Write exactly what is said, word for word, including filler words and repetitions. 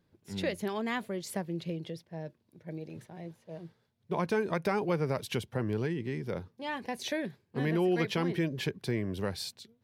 It's mm. true. It's on average seven changes per Premier League side. So. No, I don't. I doubt whether that's just Premier League either. Yeah, that's true. No, I mean, all the Championship point. teams rest